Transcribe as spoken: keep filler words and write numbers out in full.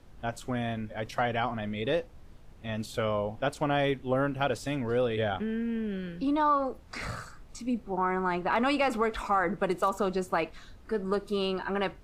That's when I tried out and I made it. And so that's when I learned how to sing, really. Yeah. Mm. You know, to be born like that. I know you guys worked hard, but it's also just like good looking. I'm going to